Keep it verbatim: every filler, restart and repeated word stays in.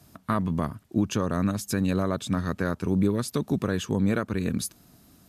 Abba. Учора на сцені лялачного театру у Білостоку пройшло міроприємство.